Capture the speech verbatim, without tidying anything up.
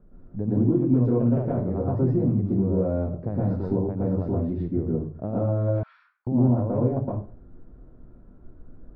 Dan gue mencoba mereka gitu, apa sih yang bikin gue kind of slow, kind of sluggish gitu. Uh, gue gak tau ya apa